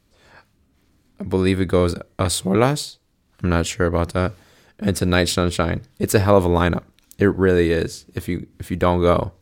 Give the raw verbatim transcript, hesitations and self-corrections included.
I believe it goes a solas. I'm not sure about that. And Tonight Sunshine. It's a hell of a lineup. It really is. If you if you don't go,